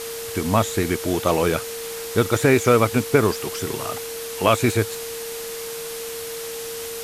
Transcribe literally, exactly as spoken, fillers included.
massiivipuutaloja, jotka seisoivat nyt perustuksillaan. Lasiset